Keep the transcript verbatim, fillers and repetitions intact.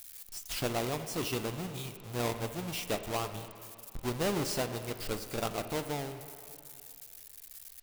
strzelające zielonymi, neonowymi światłami, płynęły sennie przez granatową